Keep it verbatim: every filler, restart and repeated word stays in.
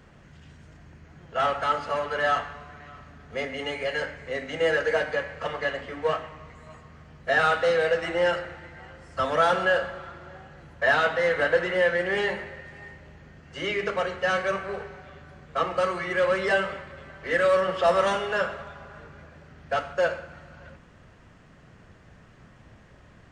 රාවතන් සහෝදරයා මේ දිනේ ගැන මේ දිනේ වැදගත්කම ගැන කිව්වා. එයාටේ වැඩ දිනය සමරන්න එයාටේ වැඩ දිනය වෙනුවෙන් ජීවිත පරිත්‍යාග කරපු සම්කරු වීරවරියන් වීරවරුන් සමරන්න ගත්ත